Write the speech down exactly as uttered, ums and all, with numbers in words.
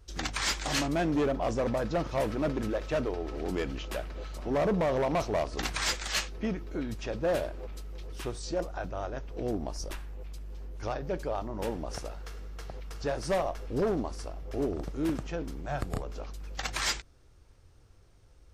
Amma mən deyirəm, Azərbaycan xalqına bir ləkə də o vermişlər. Bunları bağlamaq lazım. Bir ölkədə sosial ədalət olmasa, qayda qanun olmasa, cəza olmasa, o ölkə məhv olacaqdır.